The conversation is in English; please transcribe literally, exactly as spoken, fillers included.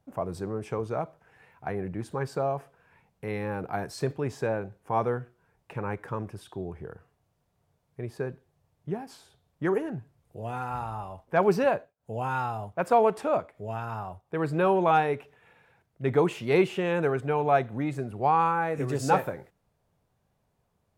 Father Zimmerman shows up. I introduce myself, and I simply said, Father, can I come to school here? And he said, yes, you're in. Wow. That was it. Wow. That's all it took. Wow. There was no like negotiation. There was no like reasons why. There was nothing.